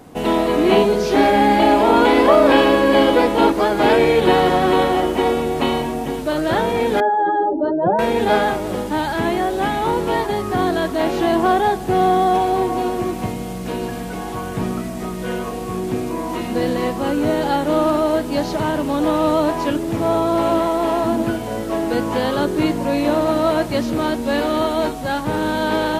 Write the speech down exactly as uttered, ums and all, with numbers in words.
בלילה האיילה עומדת על הדשא הרטוב בלב היערות יש ארמונות של כפור בצל הפטריות יש מטבעות זהב